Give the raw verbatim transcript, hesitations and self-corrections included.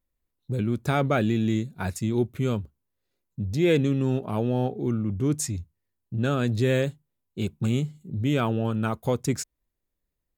pẹ̀lú tábà líle àti opium. Díẹ̀ nínú àwọn olùdọ̀tí náà jẹ́ ìpín bí àwọn narcotics.